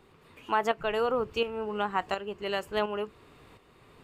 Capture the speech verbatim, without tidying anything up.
माझ्या कडेवर होती, मी मुलं हातावर घेतलेलं असल्यामुळे